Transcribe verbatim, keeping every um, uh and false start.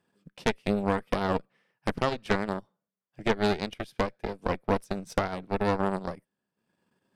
kicking, workout, I'd probably journal. I'd get really introspective, like what's inside, what do I want to like